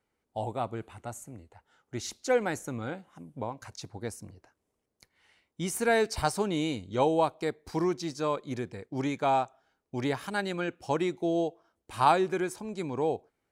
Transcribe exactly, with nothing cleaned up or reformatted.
억압을 받았습니다. 우리 십 절 말씀을 한번 같이 보겠습니다. 이스라엘 자손이 여호와께 부르짖어 이르되 우리가 우리 하나님을 버리고 바알들을 섬김으로